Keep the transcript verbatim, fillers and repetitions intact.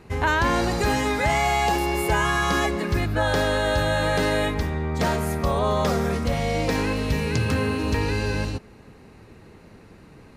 I'm gonna rest beside the river just for a day.